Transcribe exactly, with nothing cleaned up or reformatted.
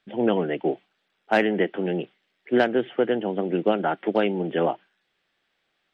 성명을 내고 바이든 대통령이 핀란드, 스웨덴 정상들과 나토 가입 문제와